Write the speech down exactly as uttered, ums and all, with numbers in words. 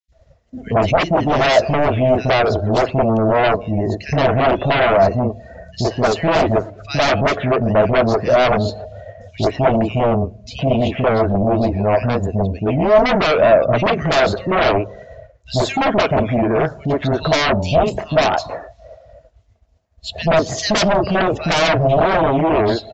I think people have some of you thought it was working in the world. It's kind of really polarizing. This is a series of five books written by Douglas Adams, which then became T V shows and movies and all kinds of things. But you remember uh, a big part of the story, the supercomputer, which was called Deep Thought, spent seven point five million years